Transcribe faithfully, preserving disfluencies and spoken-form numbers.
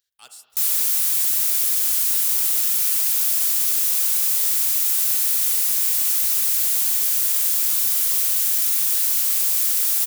আজ